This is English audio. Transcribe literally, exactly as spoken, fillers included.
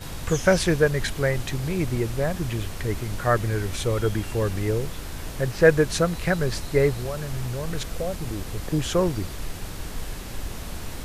The professor then explained to me the advantages of taking carbonate of soda before meals, and said that some chemist gave one an enormous quantity for two soldi.